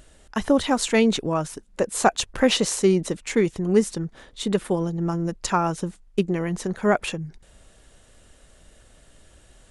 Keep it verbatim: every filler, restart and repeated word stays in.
I thought how strange it was that such precious seeds of truth and wisdom should have fallen among the tares of ignorance and corruption.